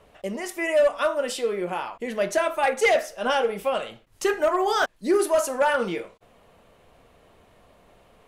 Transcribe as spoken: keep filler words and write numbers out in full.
In this video, I'm going to show you how. Here's my top five tips on how to be funny. Tip number one, use what's around you.